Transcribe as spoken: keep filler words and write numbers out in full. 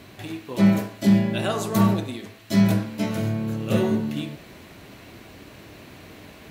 People, the hell's wrong with you?